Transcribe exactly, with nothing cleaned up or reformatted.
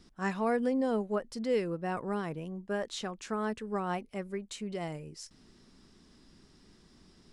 I hardly know what to do about writing, but shall try to write every two days.